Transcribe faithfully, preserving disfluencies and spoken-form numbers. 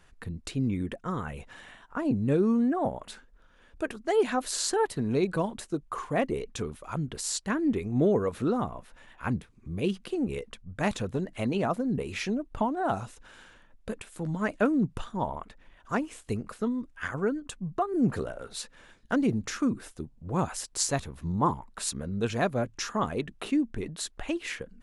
continued I, I know not, but they have certainly got the credit of understanding more of love, and making it better than any other nation upon earth. But for my own part, I think them arrant bunglers, and in truth the worst set of marksmen that ever tried Cupid's patience.